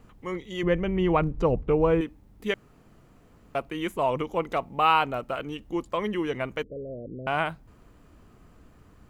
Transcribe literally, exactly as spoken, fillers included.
มึงอีเวนต์มันมีวันจบด้วยเที่ยงตีสองทุกคนกลับบ้านอ่ะแต่อันนี้กูต้องอยู่อย่างนั้นไปตลอดนะ